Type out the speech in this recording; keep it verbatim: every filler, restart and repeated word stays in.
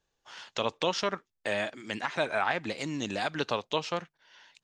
تلتاشر آه، من احلى الالعاب، لان اللي قبل تلتاشر